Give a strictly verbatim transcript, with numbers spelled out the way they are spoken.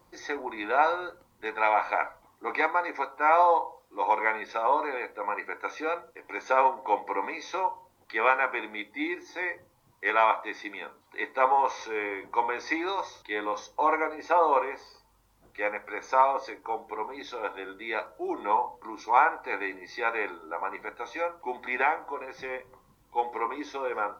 seguridad de trabajar. Lo que han manifestado los organizadores de esta manifestación, expresado un compromiso que van a permitirse el abastecimiento. Estamos eh, convencidos que los organizadores que han expresado ese compromiso desde el día uno, incluso antes de iniciar el, la manifestación, cumplirán con ese compromiso de mantener